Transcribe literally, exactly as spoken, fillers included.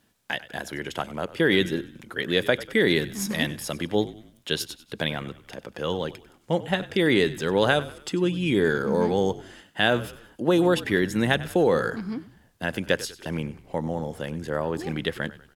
as we were just talking about periods, it greatly affects periods. Mm-hmm. And some people just, depending on the type of pill, like won't have periods, or will have two a year, mm-hmm. or will have way worse periods than they had before. Mm-hmm. And I think that's, I mean, hormonal things are always yeah. going to be different.